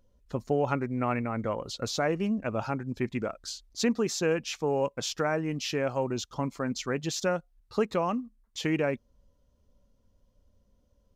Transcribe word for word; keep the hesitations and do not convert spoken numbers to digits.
for four hundred ninety-nine dollars, a saving of one hundred fifty bucks. Simply search for Australian Shareholders Conference Register, click on two-day